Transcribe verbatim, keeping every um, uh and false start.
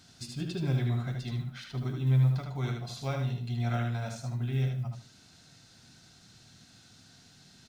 Действительно ли мы хотим, чтобы именно такое послание Генеральная Ассамблея